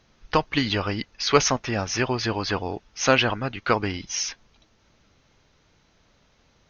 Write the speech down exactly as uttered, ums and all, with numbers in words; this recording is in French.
Templierie, soixante et un, zéro zéro zéro Saint-Germain-du-Corbéis